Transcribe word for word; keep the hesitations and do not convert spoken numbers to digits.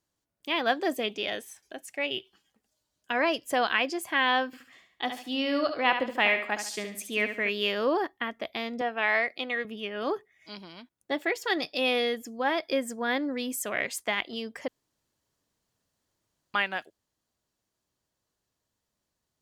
Yeah, I love those ideas. That's great. All right, so I just have a few rapid fire questions here for you at the end of our interview. Mm-hmm. The first one is, what is one resource that you could... Might not...